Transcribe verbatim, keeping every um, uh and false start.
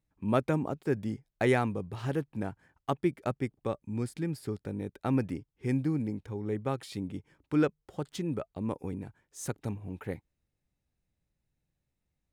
ꯃꯇꯝ ꯑꯗꯨꯗꯗꯤ ꯑꯌꯥꯝꯕ ꯚꯥꯔꯠꯅ ꯑꯄꯤꯛ ꯑꯄꯤꯛꯄ ꯃꯨꯁꯂꯤꯝ ꯁꯨꯜꯇꯥꯅꯦꯠ ꯑꯃꯗꯤ ꯍꯤꯟꯗꯨ ꯅꯤꯡꯊꯧ ꯂꯩꯕꯥꯛꯁꯤꯡꯒꯤ ꯄꯨꯜꯂꯞ ꯐꯣꯠꯆꯤꯟꯕ ꯑꯃ ꯑꯣꯏꯅ ꯁꯛꯇꯝ ꯍꯣꯡꯈ꯭ꯔꯦ꯫